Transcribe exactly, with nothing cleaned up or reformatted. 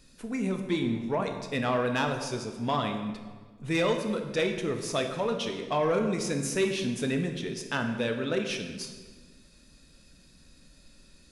For we have been right in our analysis of mind. The ultimate data of psychology are only sensations and images and their relations.